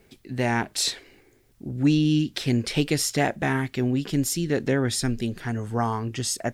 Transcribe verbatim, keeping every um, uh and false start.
that we can take a step back and we can see that there was something kind of wrong just at